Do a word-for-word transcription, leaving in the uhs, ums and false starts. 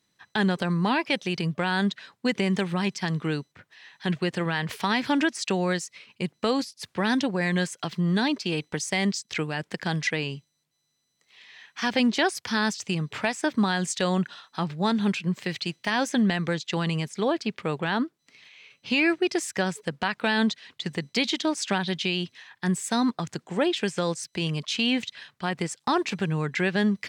another market-leading brand within the Reitan Group, and with around five hundred stores, it boasts brand awareness of ninety-eight percent throughout the country. Having just passed the impressive milestone of one hundred fifty thousand members joining its loyalty programme, here we discuss the background to the digital strategy and some of the great results being achieved by this entrepreneur-driven